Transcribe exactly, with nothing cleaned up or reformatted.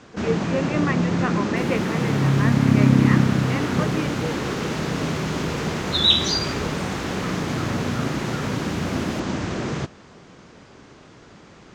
Odiechienge ma nyocha omed e kalenda mar Kenya en odiechieng'